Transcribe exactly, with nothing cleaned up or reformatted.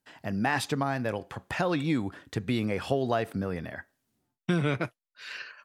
and mastermind that'll propel you to being a whole life millionaire.